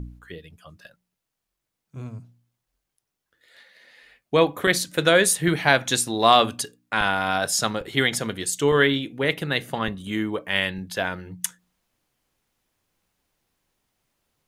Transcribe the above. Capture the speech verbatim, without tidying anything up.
creating content. Mm. Well, Chris, for those who have just loved uh, some hearing some of your story, where can they find you and um,